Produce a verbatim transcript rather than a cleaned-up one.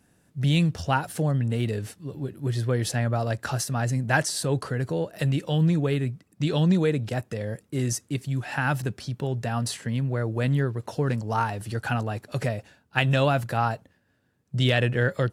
being platform native, which is what you're saying about like customizing, that's so critical. And the only way to the only way to get there is if you have the people downstream where when you're recording live, you're kind of like, okay, I know I've got the editor or